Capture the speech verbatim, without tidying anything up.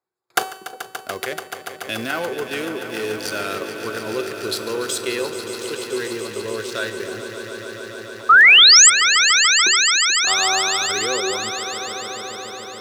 Okay, and now what we'll do is uh, we're going to look at this lower scale. Switch the radio on the lower sideband. Audio one.